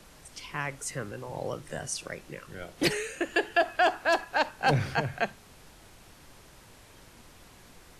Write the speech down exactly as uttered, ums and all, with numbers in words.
tags him in all of this right now. Yeah.